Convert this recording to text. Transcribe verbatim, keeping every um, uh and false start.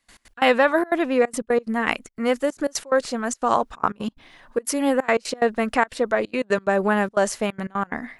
I have ever heard of you as a brave knight, and if this misfortune must fall upon me, would sooner that I should have been captured by you than by one of less fame and honour.